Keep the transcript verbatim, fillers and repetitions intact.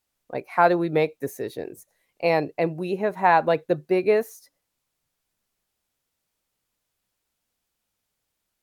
Like, how do we make decisions? And and we have had like the biggest